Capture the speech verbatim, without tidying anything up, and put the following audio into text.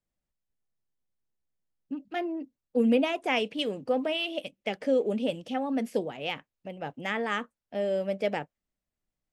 อืมมันอุ่นไม่แน่ใจพี่อุ่นก็ไม่เห็นแต่คืออุ่นเห็นแค่ว่ามันสวยอ่ะมันแบบน่ารักเออมันจะแบบ